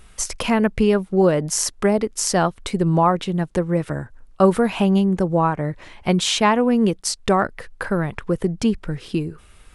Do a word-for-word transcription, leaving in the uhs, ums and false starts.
A canopy of wood spread itself to the margin of the river, overhanging the water and shadowing its dark current with a deeper hue.